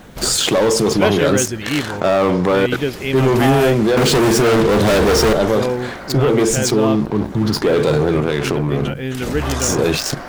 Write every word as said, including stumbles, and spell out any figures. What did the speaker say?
das Schlauste, was du machen kannst. Ähm, weil Immobilien Wertständig sind und halt, dass halt einfach super Investitionen und gutes Geld da hin und her geschoben wird. Das ist echt